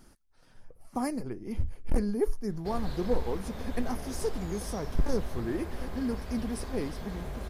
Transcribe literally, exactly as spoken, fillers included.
Finally, he lifted one of the balls, and after setting it aside carefully, looked into the space beneath the